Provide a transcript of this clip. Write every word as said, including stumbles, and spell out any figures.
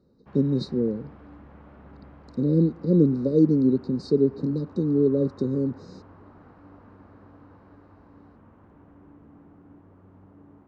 in this world. And I'm, I'm inviting you to consider connecting your life to him